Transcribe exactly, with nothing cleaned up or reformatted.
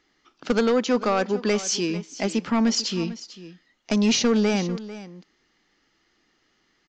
For the Lord your God will bless you, as he promised you, and you shall lend,